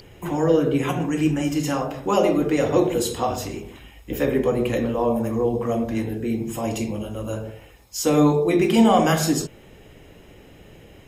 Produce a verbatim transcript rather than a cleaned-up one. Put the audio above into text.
quarrel and you hadn't really made it up, well, it would be a hopeless party if everybody came along and they were all grumpy and had been fighting one another. So we begin our masses